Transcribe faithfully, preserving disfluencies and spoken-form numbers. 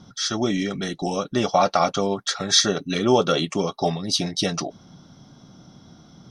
是位于美国内华达州城市雷诺的一座拱门型建筑。